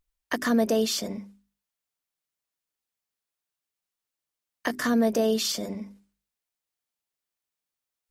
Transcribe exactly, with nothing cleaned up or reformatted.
accommodation, accommodation.